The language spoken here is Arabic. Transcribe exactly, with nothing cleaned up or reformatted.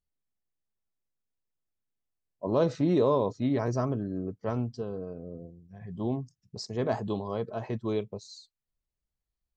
والله في اه في عايز اعمل براند آه، هدوم. بس مش هيبقى هدوم، هو هيبقى هيدوير بس.